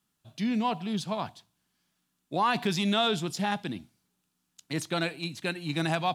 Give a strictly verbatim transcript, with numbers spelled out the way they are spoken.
Do not lose heart. Why? Because he knows what's happening. It's gonna, it's gonna, you're going to have